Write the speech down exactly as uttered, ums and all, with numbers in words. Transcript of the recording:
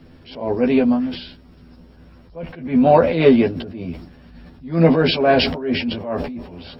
is already among us. What could be more alien to the universal aspirations of our peoples